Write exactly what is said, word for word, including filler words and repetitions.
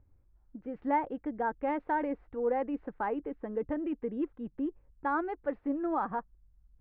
जिसलै इक गाह्कै साढ़े स्टोरै दी सफाई ते संगठन दी तरीफ कीती तां में परसिन्न होआ हा।